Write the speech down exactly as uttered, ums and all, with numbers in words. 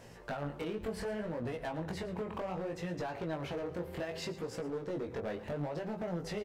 কারণ এই প্রসেসরের মধ্যে এমন কিছু ইনক্লুড করা হয়েছে যা কিনা আমরা সাধারণত ফ্ল্যাগশিপ প্রসেসরগুলোতেই দেখতে পাই। এর মজার ব্যাপার হচ্ছে